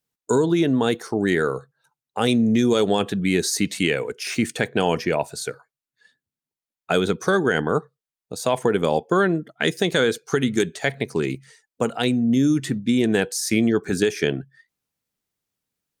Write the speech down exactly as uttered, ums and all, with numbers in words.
Early in my career, I knew I wanted to be a C T O, a chief technology officer. I was a programmer, a software developer, and I think I was pretty good technically, but I knew to be in that senior position,